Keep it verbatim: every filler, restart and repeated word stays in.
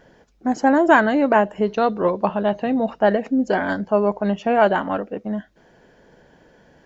مثلا زنای بدحجاب رو با حالتهای مختلف میذارن تا واکنشهای آدما رو ببینن.